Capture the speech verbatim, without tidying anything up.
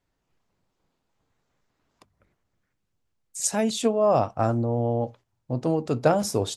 最初は、あの、もともとダンスをし